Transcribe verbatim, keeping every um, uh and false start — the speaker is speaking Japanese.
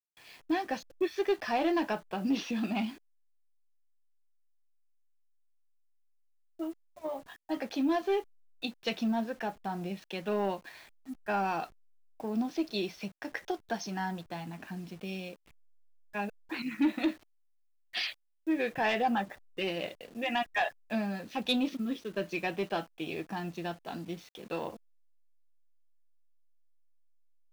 なんかすぐすぐ帰れなかったんですよね。そうそう。なんか気まずいっちゃ気まずかったんですけど、なんか、この席せっかく取ったしな、みたいな感じで、がすぐ帰らなくて、で、なんか、うん、先にその人たちが出たっていう感じだったんですけど、